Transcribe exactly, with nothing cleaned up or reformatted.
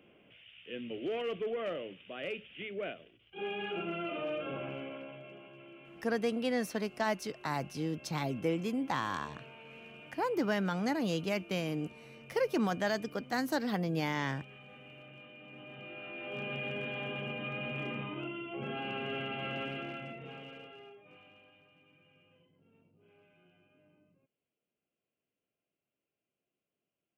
in The War of the Worlds by H G Wells. 끌어당기는 소리가 아주 아주 잘 들린다. 그런데 왜 막내랑 얘기할 땐 그렇게 못 알아듣고 딴소리를 하느냐.